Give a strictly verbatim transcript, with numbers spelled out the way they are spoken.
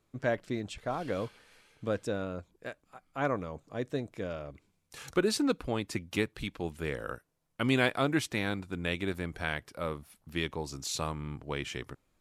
impact fee in Chicago. But uh, I, I don't know. I think... Uh, but isn't the point to get people there? I mean, I understand the negative impact of vehicles in some way, shape, or